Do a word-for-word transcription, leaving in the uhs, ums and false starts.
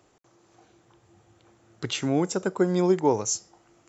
почему у тебя такой милый голос